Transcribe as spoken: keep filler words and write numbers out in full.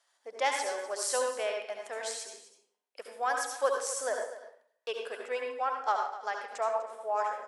The desert was so big and thirsty. If one's foot slipped, it could drink one up like a drop of water.